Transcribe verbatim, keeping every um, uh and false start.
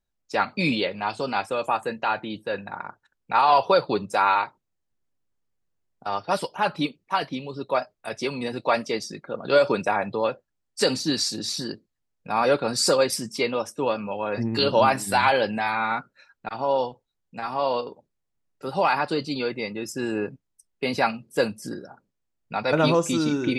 讲预言啊，说哪时候会发生大地震啊，然后会混杂。呃，他所他的题他的题目是关呃节目名称是关键时刻嘛，就会混杂很多政事时事，然后有可能社会事件，或者某个人割喉案杀人啊，嗯嗯嗯然后然后可是后来他最近有一点就是偏向政治啊，然后再批批